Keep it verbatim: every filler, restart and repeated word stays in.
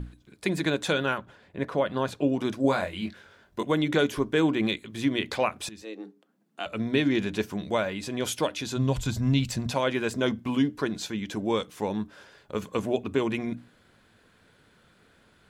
things are going to turn out in a quite nice, ordered way. But when you go to a building, it, presumably it collapses in a myriad of different ways, and your structures are not as neat and tidy. There's no blueprints for you to work from of, of what the building